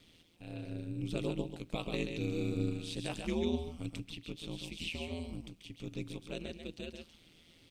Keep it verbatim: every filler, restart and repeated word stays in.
Euh, nous allons donc parler de scénario, un tout petit peu de science-fiction, un tout petit peu d'exoplanète peut-être.